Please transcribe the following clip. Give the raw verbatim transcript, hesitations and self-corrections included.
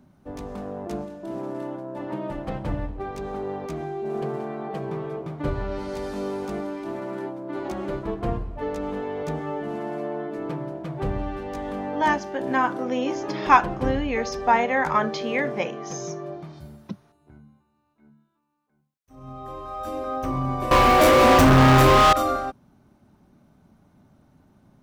Last but not least, hot glue your spider onto your vase.